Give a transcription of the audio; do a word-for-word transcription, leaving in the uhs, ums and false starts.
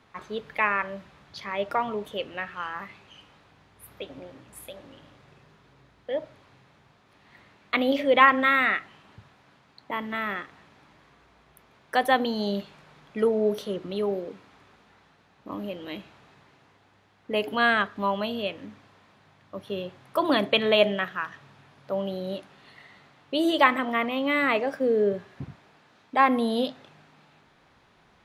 สาธิตการใช้กล้องรูเข็มนะคะสิ่งนี้สิ่งนี้ปึ๊บอันนี้คือด้านหน้าด้านหน้าก็จะมีรูเข็มอยู่มองเห็นไหมเล็กมากมองไม่เห็นโอเคก็เหมือนเป็นเลนส์นะคะตรงนี้วิธีการทำงานง่ายๆก็คือด้านนี้